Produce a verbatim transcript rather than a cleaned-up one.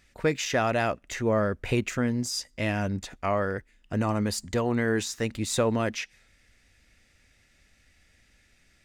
Quick shout out to our patrons and our anonymous donors. Thank you so much.